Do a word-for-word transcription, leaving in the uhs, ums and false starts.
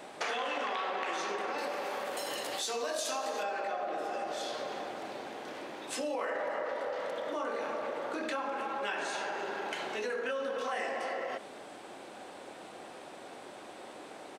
Going on is incredible. So let's talk about a couple of things. Ford Motor Company, good company, nice. They're going to build a plant.